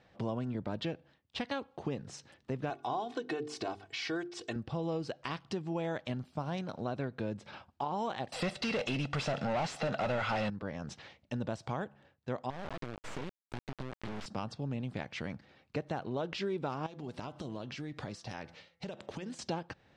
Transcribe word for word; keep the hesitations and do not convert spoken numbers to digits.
Blowing your budget? Check out Quince. They've got all the good stuff, shirts and polos, activewear, and fine leather goods, all at fifty to eighty percent less than other high-end brands. And the best part? They're all under safe, ethical, and responsible manufacturing. Get that luxury vibe without the luxury price tag. Hit up quince dot com.